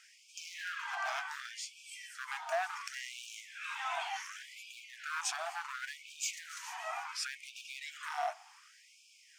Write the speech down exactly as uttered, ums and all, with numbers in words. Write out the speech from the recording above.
Fermentarlo e